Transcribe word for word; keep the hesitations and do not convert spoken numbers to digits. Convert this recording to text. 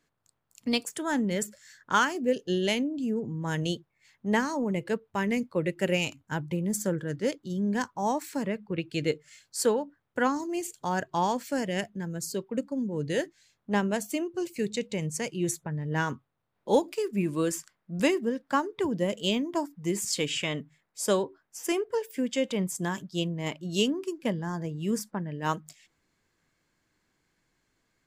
Next one is I will lend you மணி. நான் உனக்கு பணம் கொடுக்குறேன் அப்படின்னு சொல்றது இங்க ஆஃபரை குறிக்குது. ஸோ ப்ராமிஸ் ஆர் ஆஃபரை நம்ம சொ கொடுக்கும்போது நம்ம சிம்பிள் ஃபியூச்சர் டென்ஸை யூஸ் பண்ணலாம். Okay viewers, we will come to the end of this session. So simple future tense-na என்ன, எங்கெங்கெல்லாம் அதை யூஸ் பண்ணலாம்,